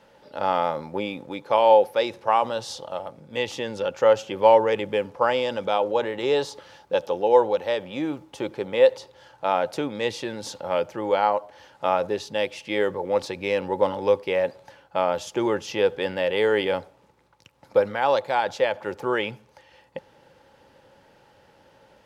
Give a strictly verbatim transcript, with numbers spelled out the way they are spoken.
Um, we, we call Faith Promise uh, Missions. I trust you've already been praying about what it is that the Lord would have you to commit uh, to missions uh, throughout uh, this next year. But once again, we're going to look at uh, stewardship in that area. But Malachi chapter three,